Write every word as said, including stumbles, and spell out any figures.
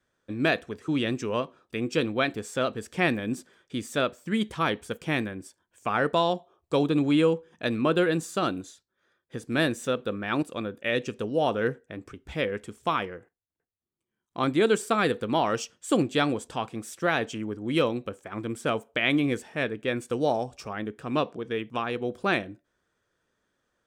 Met with Hu Yanzhuo, Ling Zhen went to set up his cannons. He set up three types of cannons: Fireball, Golden Wheel, and Mother and Sons. His men set up the mounts on the edge of the water and prepared to fire. On the other side of the marsh, Song Jiang was talking strategy with Wu Yong, but found himself banging his head against the wall, trying to come up with a viable plan.